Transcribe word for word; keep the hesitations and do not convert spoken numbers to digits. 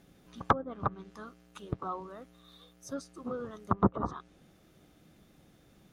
Tipo de argumento que Vauger sostuvo durante muchos años.